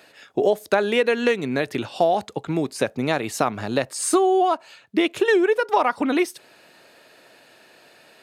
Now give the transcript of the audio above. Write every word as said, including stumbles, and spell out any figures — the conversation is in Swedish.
Och ofta leder lögner till hat och motsättningar i samhället. Så det är klurigt att vara journalist.